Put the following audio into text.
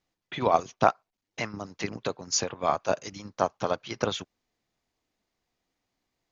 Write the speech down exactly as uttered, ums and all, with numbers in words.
Più alta è mantenuta conservata ed intatta la pietra su